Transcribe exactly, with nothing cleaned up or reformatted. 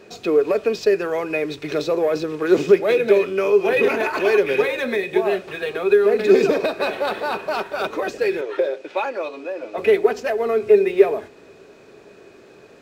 Let's do it. Let them say their own names because otherwise everybody will think they don't know them. Wait a minute. Wait a minute. Wait a minute. Do they, do they know their own they names? Of course they do. If I know them, they know them. Okay, what's that one on, in the yellow?